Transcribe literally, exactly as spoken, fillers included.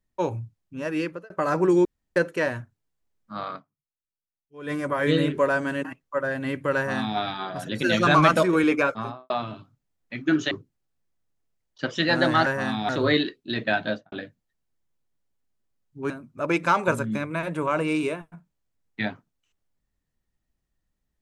ओ यार, ये पता है पढ़ाकू लोगों की दिक्कत क्या है? हाँ। बोलेंगे भाई नहीं ये। पढ़ा है, मैंने नहीं पढ़ा है, नहीं पढ़ा है। और हाँ सबसे लेकिन ज्यादा एग्जाम में तो। मार्क्स भी वही लेके आते हैं। हाँ एकदम सही। सबसे ज्यादा हाँ, मार्क्स है, हाँ है। वही लेके आता है साले। वही। अब एक काम कर सकते हैं, हम्म। अपने जुगाड़ यही है। क्या?